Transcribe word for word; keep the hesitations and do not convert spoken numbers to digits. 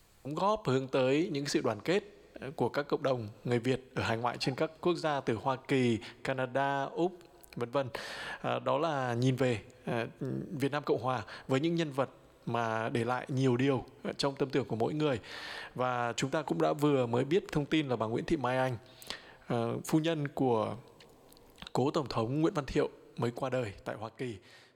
đóng góp hướng tới những sự đoàn kết của các cộng đồng người Việt ở hải ngoại trên các quốc gia từ Hoa Kỳ, Canada, Úc, vân vân. À, đó là nhìn về à, Việt Nam Cộng Hòa với những nhân vật mà để lại nhiều điều trong tâm tưởng của mỗi người. Và chúng ta cũng đã vừa mới biết thông tin là bà Nguyễn Thị Mai Anh, à, phu nhân của cố Tổng thống Nguyễn Văn Thiệu, mới qua đời tại Hoa Kỳ.